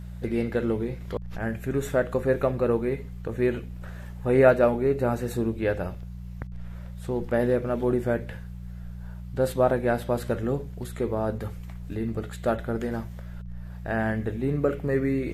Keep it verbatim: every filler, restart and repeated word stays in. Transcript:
Gain कर लोगे तो एंड फिर उस फैट को फिर कम करोगे तो फिर वही आ जाओगे जहाँ से शुरू किया था। सो so, पहले अपना बॉडी फैट दस बारह के आसपास कर लो, उसके बाद लीन बल्क स्टार्ट कर देना। एंड लीन बल्क में भी